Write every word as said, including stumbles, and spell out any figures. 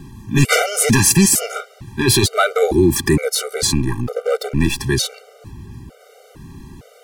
Wie können Sie das wissen? Es ist mein Beruf, Dinge zu wissen, die andere Leute nicht wissen.